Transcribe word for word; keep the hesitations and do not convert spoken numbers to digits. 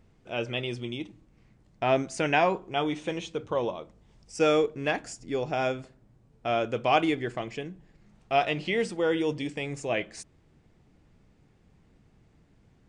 as many as we need. Um, so now, now we've finished the prologue. So next you'll have uh, the body of your function. Uh, and here's where you'll do things like